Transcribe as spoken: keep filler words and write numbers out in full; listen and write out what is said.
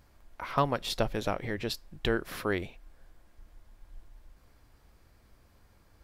how much stuff is out here just dirt free.